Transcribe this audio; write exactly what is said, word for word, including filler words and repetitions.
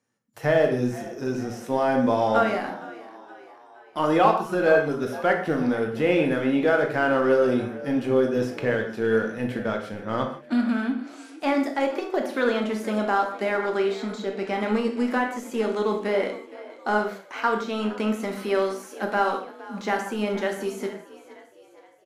Ted is is a slime ball. Oh yeah. On the opposite end of the spectrum, though, Jane, I mean, you got to kind of really enjoy this character introduction, huh? Mm-hmm. And I think what's really interesting about their relationship, again, and we, we got to see a little bit of how Jane thinks and feels about Jesse and Jesse's